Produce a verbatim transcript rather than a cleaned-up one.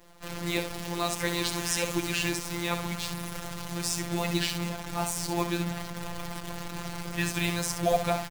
Нет, у нас, конечно, все путешествия необычны, но сегодняшнее особенно. Без время скока.